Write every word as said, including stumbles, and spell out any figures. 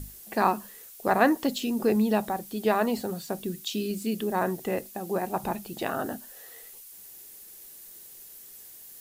quarantacinquemila partigiani sono stati uccisi durante la guerra partigiana.